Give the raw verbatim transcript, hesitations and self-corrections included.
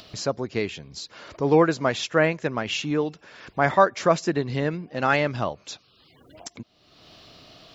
supplications. The Lord is my strength and my shield. My heart trusted in him, and I am helped.